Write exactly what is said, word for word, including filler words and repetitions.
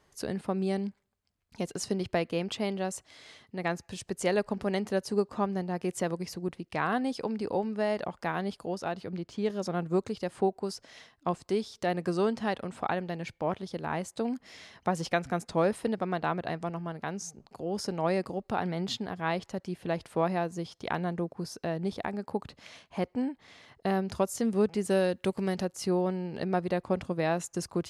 zu informieren. Jetzt ist, finde ich, bei Game Changers eine ganz spezielle Komponente dazugekommen, denn da geht es ja wirklich so gut wie gar nicht um die Umwelt, auch gar nicht großartig um die Tiere, sondern wirklich der Fokus auf dich, deine Gesundheit und vor allem deine sportliche Leistung, was ich ganz, ganz toll finde, weil man damit einfach nochmal eine ganz große neue Gruppe an Menschen erreicht hat, die vielleicht vorher sich die anderen Dokus äh, nicht angeguckt hätten. Ähm, trotzdem wird diese Dokumentation immer wieder kontrovers diskutiert.